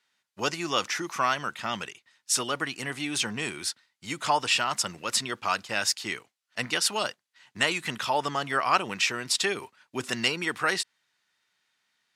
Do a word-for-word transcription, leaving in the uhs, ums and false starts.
Whether you love true crime or comedy, celebrity interviews or news, you call the shots on what's in your podcast queue. And guess what? Now you can call them on your auto insurance too with the Name Your Price.